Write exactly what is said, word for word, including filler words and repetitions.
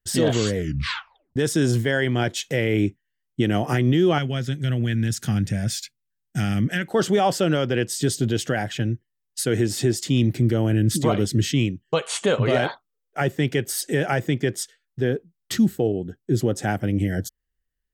Silver yes. Age. This is very much a, you know, I knew I wasn't going to win this contest. Um, and of course, we also know that it's just a distraction. So his his team can go in and steal right. this machine. But still, but yeah. I think it's I think it's the twofold is what's happening here. It's